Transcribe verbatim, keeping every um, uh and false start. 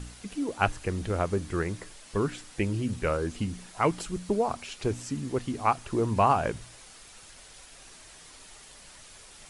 If you ask him to have a drink, first thing he does, he outs with the watch to see what he ought to imbibe.